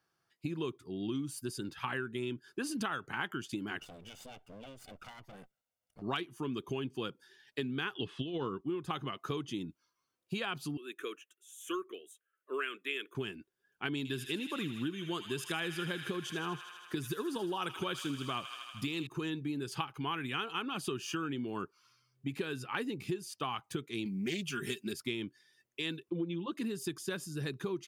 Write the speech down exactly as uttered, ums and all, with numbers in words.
He looked loose this entire game. This entire Packers team actually just looked loose and confident right from the coin flip. And Matt LaFleur, we don't talk about coaching. He absolutely coached circles around Dan Quinn. I mean, does anybody really want this guy as their head coach now? Because there was a lot of questions about Dan Quinn being this hot commodity. I, I'm not so sure anymore because I think his stock took a major hit in this game. And when you look at his success as a head coach,